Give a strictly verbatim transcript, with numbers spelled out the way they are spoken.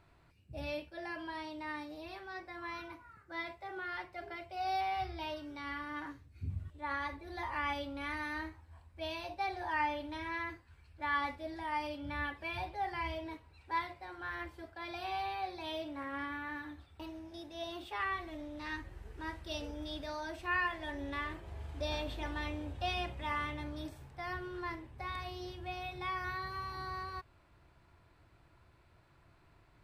ఏ కులమైన ఏ మతమైన భర్త మాతొకటే లైనా రాజులు అయినా పేదలు అయినా రాజులు అయినా పేదలైనా భర్త మాసుకలే లైనా ఎన్ని దేశాలున్నా మాకెన్ని దోషాలున్నా దేశమంటే ప్రాణమిస్తాం అంతా ఈ వేళ.